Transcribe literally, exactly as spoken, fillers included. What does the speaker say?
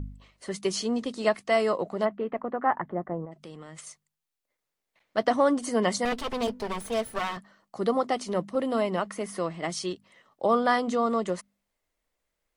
そして心理的虐待を行っていたことが明らかになっています。また本日のナショナルキャビネットで政府は、子どもたちのポルノへのアクセスを減らし、オンライン上の女性